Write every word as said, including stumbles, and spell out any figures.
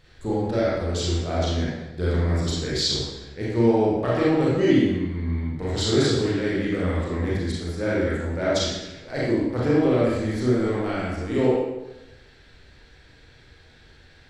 conta con le sue pagine del romanzo stesso. Ecco, partiamo da qui, professoressa, poi lei è libera naturalmente di spaziare, di raccontarci. Ecco, partiamo dalla definizione del romanzo. Io